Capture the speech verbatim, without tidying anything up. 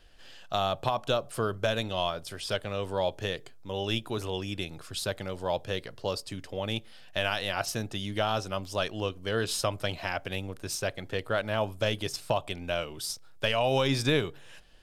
Uh, popped up for betting odds for second overall pick. Malik was leading for second overall pick at plus two twenty. And I, I sent to you guys, and I'm just like, look, there is something happening with this second pick right now. Vegas fucking knows. They always do.